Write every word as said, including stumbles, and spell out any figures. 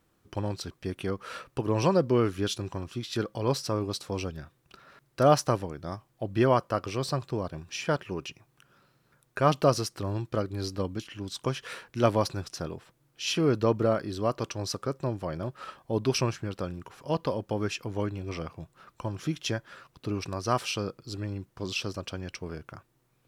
płonących piekieł, pogrążone były w wiecznym konflikcie o los całego stworzenia. Teraz ta wojna objęła także sanktuarium, świat ludzi. Każda ze stron pragnie zdobyć ludzkość dla własnych celów. Siły dobra i zła toczą sekretną wojnę o duszę śmiertelników. Oto opowieść o wojnie grzechu, konflikcie, który już na zawsze zmieni przeznaczenie człowieka.